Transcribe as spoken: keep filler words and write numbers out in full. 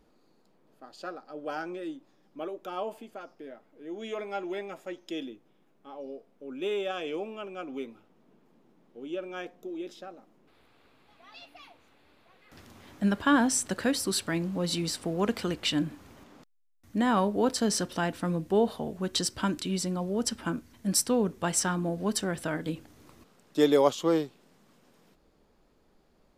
Fasala awange i malo kao fi fa pea. E ui o ngaluenga fai kele. A o o lea e onga ngaluenga. O ia ngai ku ia sala. In the past, the coastal spring was used for water collection. Now, water is supplied from a borehole, which is pumped using a water pump installed by Samoa Water Authority.